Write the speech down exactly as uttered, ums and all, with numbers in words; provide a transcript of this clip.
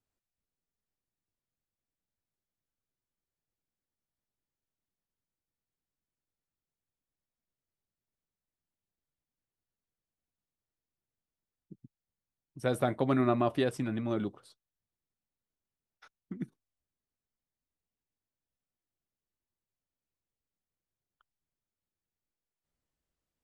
O sea, están como en una mafia sin ánimo de lucros.